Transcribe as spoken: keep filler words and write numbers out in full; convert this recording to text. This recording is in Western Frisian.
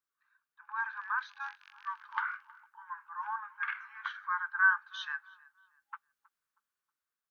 De boargemaster ropt op om in brânende kies foar it raam te setten.